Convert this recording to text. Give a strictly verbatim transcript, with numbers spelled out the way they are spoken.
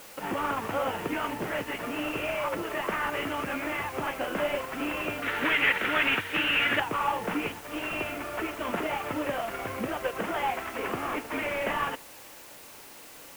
Bomb a young president, put the island on the map like a legend. Winner twenty ten, the all get in. Bitch, I'm back with another classic. It's made out of